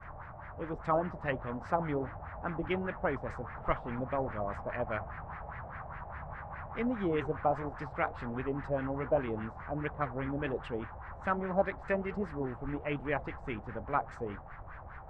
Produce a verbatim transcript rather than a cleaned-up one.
It was time to take on Samuel and begin the process of crushing the Bulgars forever. In the years of Basil's distraction with internal rebellions and recovering the military, Samuel had extended his rule from the Adriatic Sea to the Black Sea.